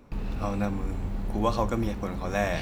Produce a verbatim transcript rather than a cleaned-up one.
เอาหน้ามึงกูว่าเขาก็มีเหตุผลเขาแหละ